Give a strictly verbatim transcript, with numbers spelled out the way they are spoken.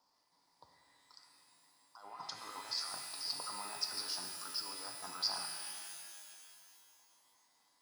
I want to vote with right from Lynette's position for Julia and Rosanna.